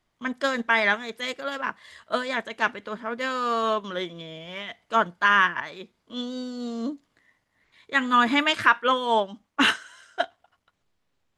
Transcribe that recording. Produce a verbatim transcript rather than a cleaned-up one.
มันเกินไปแล้วไงเจ๊ก็เลยแบบเอออยากจะกลับไปตัวเท่าเดิมอะไรอย่างเงี้ยก่อนตายอืมอย่างน้อยให้ไม่ขับลง